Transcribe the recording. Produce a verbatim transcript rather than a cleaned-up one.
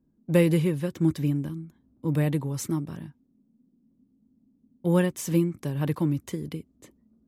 böjde huvudet mot vinden och började gå snabbare. Årets vinter hade kommit tidigt,